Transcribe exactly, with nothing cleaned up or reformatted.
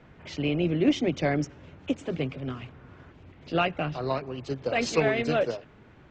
Actually, in evolutionary terms, it's the blink of an eye. Do you like that? I like what you did there. Thank you very much.